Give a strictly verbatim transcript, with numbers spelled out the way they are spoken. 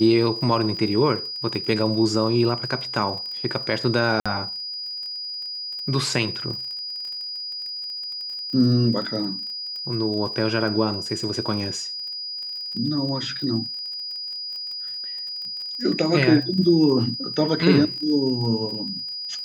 E eu, que moro no interior, vou ter que pegar um busão e ir lá pra capital. Fica perto da do centro, Hum, bacana. no Hotel Jaraguá, não sei se você conhece. Não, acho que não. Eu tava É. querendo, eu tava Hum, querendo